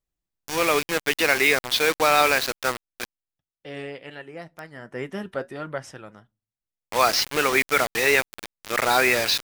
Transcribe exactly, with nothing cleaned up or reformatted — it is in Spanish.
Jugó la última fecha de la liga, no sé de cuál habla exactamente. Eh, en la Liga de España, ¿te viste el partido del Barcelona? O así me lo vi, pero a media, me dio rabia eso.